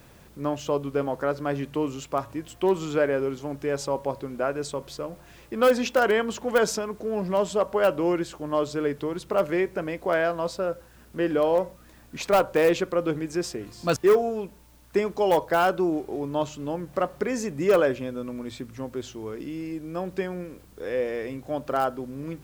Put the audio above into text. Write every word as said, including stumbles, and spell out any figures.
não só do Democratas, mas de todos os partidos. Todos os vereadores vão ter essa oportunidade, essa opção. E nós estaremos conversando com os nossos apoiadores, com os nossos eleitores, para ver também qual é a nossa melhor estratégia para dois mil e dezesseis. Mas eu tenho colocado o nosso nome para presidir a legenda no município de João Pessoa e não tenho é, encontrado muito